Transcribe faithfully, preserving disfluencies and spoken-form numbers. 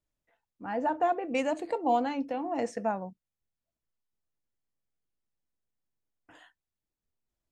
Mas até a bebida fica bom, né? Então é esse valor.